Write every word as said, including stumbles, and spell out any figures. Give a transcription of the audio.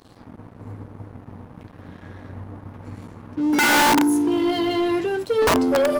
Not scared of the day.